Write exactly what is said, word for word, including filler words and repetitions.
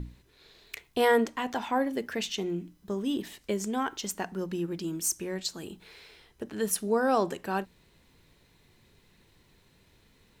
And at the heart of the Christian belief is not just that we'll be redeemed spiritually, but that this world that God